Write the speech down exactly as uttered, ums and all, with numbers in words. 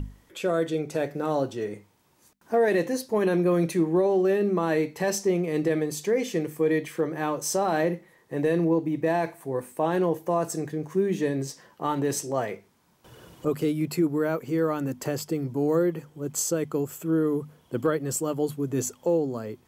Charging technology. Alright, at this point I'm going to roll in my testing and demonstration footage from outside, and then we'll be back for final thoughts and conclusions on this light. Okay YouTube, we're out here on the testing board. Let's cycle through the brightness levels with this Olight.